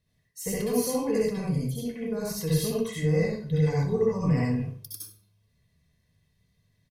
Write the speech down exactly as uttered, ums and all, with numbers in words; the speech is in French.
Cet ensemble est un des dix plus vastes sanctuaires de la Gaule romaine.